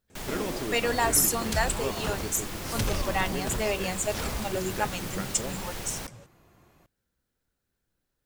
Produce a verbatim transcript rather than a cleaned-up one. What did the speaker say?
Pero las sondas de iones contemporáneas deberían ser tecnológicamente mucho mejores.